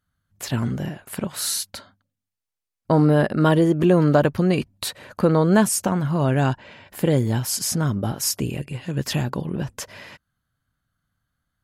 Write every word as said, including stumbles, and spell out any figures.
Vittrande frost. Om Marie blundade på nytt kunde hon nästan höra Frejas snabba steg över trägolvet.